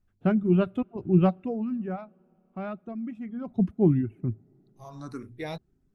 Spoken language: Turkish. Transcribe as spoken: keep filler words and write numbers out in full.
Sanki uzakta uzakta olunca hayattan bir şekilde kopuk oluyorsun. Anladım. Yani